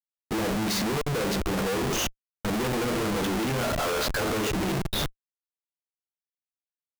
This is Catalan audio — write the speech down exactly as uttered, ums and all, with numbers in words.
L'admissió dels voladors havia donat la majoria a les cambres obrines.